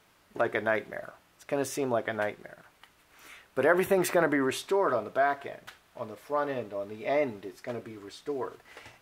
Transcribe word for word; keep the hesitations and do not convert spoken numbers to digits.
like a nightmare. It's going to seem like a nightmare. But everything's going to be restored on the back end, on the front end, on the end. It's going to be restored.